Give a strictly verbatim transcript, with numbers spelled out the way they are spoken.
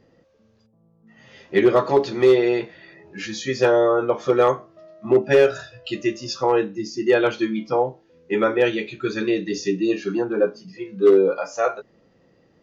Et lui raconte, mais je suis un orphelin. Mon père, qui était tisserand, est décédé à l'âge de huit ans. Et ma mère, il y a quelques années, est décédée. Je viens de la petite ville de Assad.